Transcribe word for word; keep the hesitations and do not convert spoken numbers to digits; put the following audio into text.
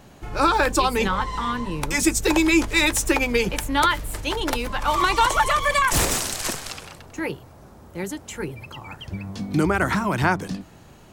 Ah, it's on me. It's not on you. Is it stinging me? It's stinging me. It's not stinging you, but oh my gosh, watch out for that! Tree. There's a tree in the car. No matter how it happened,